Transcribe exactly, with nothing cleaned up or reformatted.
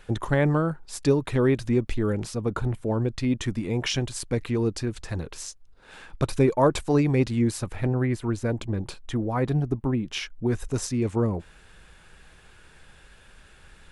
and Cranmer still carried the appearance of a conformity to the ancient speculative tenets. But they artfully made use of Henry's resentment to widen the breach with the See of Rome.